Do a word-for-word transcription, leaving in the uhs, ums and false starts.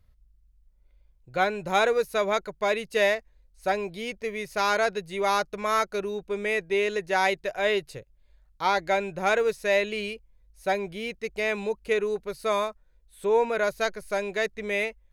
गन्धर्वसभक परिचय सङ्गीत विशारद जीवात्माक रूपमे देल जाइत अछि आ गन्धर्व शैली सङ्गीतकेँ मुख्य रूपसँ सोमरसक सङ्गतिमे।